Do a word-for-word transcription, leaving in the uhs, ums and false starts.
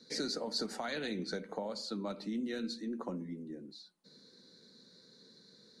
of the firing that caused the Martinians inconvenience.